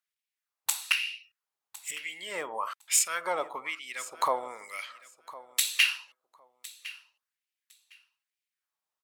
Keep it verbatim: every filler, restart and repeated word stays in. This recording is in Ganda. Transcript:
Ebinyeebwa saagala kubiriira ku kawunga.